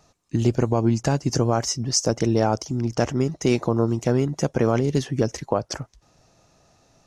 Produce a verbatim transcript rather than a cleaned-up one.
le probabilità di trovarsi due stati alleati militarmente e economicamente a prevalere sugli altri quattro.